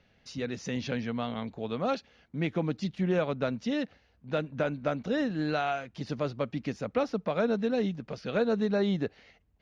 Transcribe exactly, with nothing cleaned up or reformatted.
s'il y a des cinq changements en cours de match, mais comme titulaire d'entier, d'entrée, qui ne se fasse pas piquer sa place par Reine Adélaïde. Parce que Reine Adélaïde